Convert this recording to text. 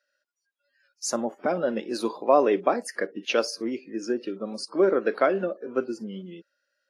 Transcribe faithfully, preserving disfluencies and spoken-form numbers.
Самовпевнений і зухвалий батька під час своїх візитів до Москви радикально видозмінюється.